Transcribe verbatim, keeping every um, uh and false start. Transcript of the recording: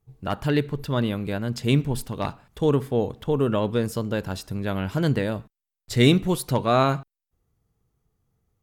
나탈리 포트만이 연기하는 제인 포스터가 토르 사, 토르 러브 앤 썬더에 다시 등장을 하는데요. 제인 포스터가